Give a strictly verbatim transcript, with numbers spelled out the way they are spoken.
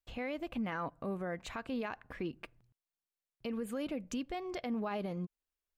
carry the canal over Chakayat Creek. It was later deepened and widened